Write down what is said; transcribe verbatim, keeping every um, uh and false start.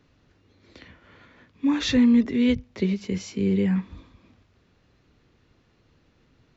маша и медведь третья серия